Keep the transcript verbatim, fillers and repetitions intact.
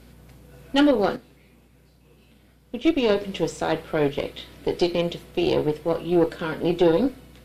Number one, would you be open to a side project that didn't interfere with what you are currently doing